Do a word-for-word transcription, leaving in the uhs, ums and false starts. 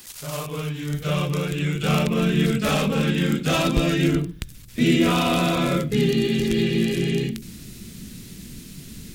W W W W W P R B